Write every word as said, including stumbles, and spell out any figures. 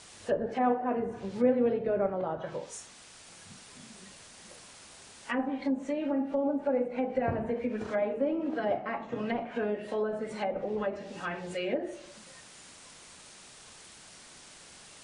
that the tail cut is really, really good on a larger horse. As you can see, when Foreman's got his head down as if he was grazing, the actual neck hood follows his head all the way to behind his ears.